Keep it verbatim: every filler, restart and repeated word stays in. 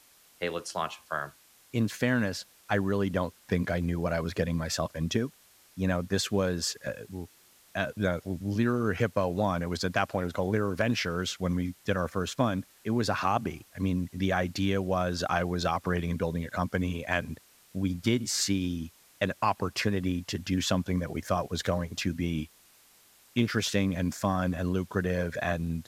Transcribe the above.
hey, let's launch a firm? In fairness, I really don't think I knew what I was getting myself into. You know, this was uh, uh, the Lear Hippo One. It was at that point, it was called Lear Ventures when we did our first fund. It was a hobby. I mean, the idea was I was operating and building a company, and we did see an opportunity to do something that we thought was going to be interesting and fun and lucrative and